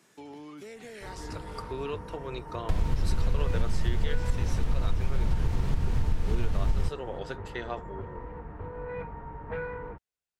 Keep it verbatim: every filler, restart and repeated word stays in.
그렇다 보니까 굳이 카드로 내가 즐길 수 있을까라는 생각이 들고 오히려 나 스스로가 어색해하고